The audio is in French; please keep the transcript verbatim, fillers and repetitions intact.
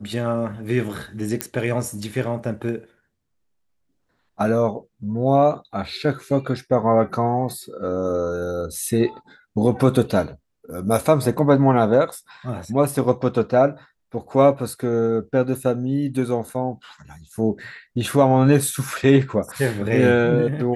bien vivre des expériences différentes un peu. Alors, moi, à chaque fois que je pars en vacances, euh, c'est repos total. Euh, ma femme, c'est complètement l'inverse. Ah, c'est- Moi, c'est repos total. Pourquoi? Parce que père de famille, deux enfants, pff, voilà, il faut, il faut à un moment donné souffler, quoi. C'est vrai. Euh,